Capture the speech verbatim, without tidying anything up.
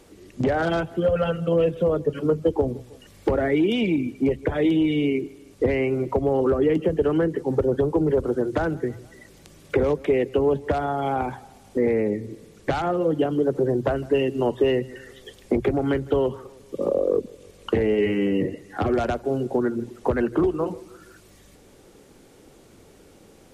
Ya estuve hablando eso anteriormente con por ahí y está ahí, en como lo había dicho anteriormente, conversación con mi representante. Creo que todo está eh, dado, ya mi representante no sé en qué momento uh, eh, hablará con, con, el, con el club, ¿no?